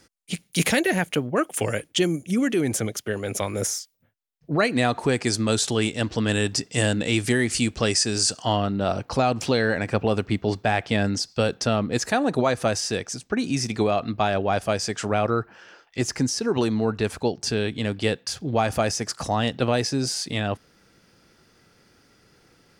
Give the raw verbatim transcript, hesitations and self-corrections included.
you, you kind of have to work for it. Jim, you were doing some experiments on this. Right now, Qwik is mostly implemented in a very few places on uh, Cloudflare and a couple other people's backends, but um, it's kind of like Wi-Fi six. It's pretty easy to go out and buy a Wi-Fi six router. It's considerably more difficult to, you know, get Wi-Fi six client devices, you know.